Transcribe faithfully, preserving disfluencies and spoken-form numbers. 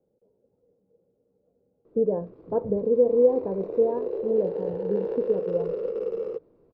Tira, bat berri-berria eta bestea, nola esan, birziklatua.